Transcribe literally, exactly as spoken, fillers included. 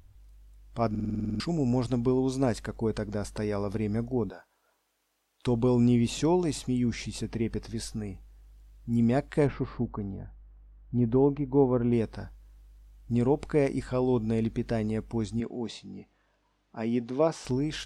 По шуму можно было узнать, какое тогда стояло время года. То был не веселый, смеющийся трепет весны, не мягкое шушуканье, не долгий говор лета, не робкое и холодное лепетание поздней осени, а едва слышно